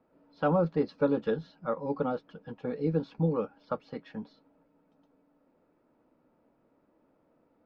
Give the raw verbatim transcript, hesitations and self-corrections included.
Some of these villages are organized into even smaller subsections.